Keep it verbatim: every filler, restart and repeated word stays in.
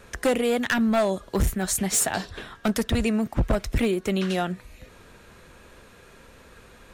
Gyrru yn aml wythnos nesa, ond dydw i ddim yn gwybod pryd yn union.